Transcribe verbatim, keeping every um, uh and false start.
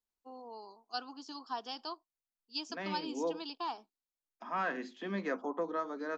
ओ, और वो किसी को खा जाए तो? ये सब नहीं तुम्हारी वो, हिस्ट्री में लिखा है? हाँ हिस्ट्री में क्या, फोटोग्राफ वगैरह